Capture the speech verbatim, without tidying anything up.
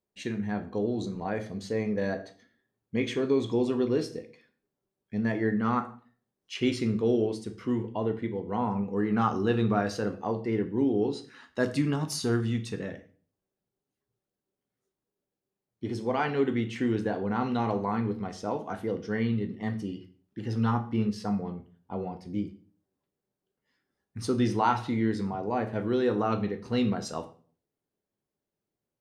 shouldn't have goals in life. I'm saying that make sure those goals are realistic and that you're not chasing goals to prove other people wrong, or you're not living by a set of outdated rules that do not serve you today. Because what I know to be true is that when I'm not aligned with myself, I feel drained and empty because I'm not being someone I want to be. And so these last few years of my life have really allowed me to claim myself